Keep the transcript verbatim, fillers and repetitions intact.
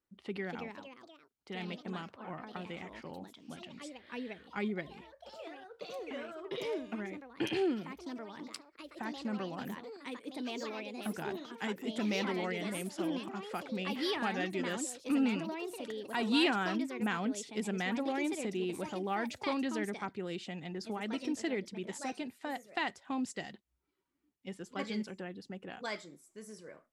figure, figure out, out. Did, did I make them up, or are, are they actual legends? legends? Are you ready? Are you ready? All right. Fact number one. Fact number one. I, it's a Mandalorian name. Oh god, I, it's a Mandalorian name, so uh, fuck me. Why did I do this? Aeon Mount is a Mandalorian city with a large clone deserter population and is widely considered to be the second Fett homestead. Is this legends, or did I just make it up? Legends. This is real.